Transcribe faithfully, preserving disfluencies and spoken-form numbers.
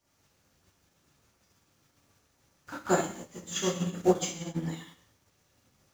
Какая-то ты, Джонни, очень умная.